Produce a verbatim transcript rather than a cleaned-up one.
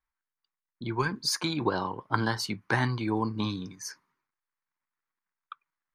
You won't ski well unless you bend your knees.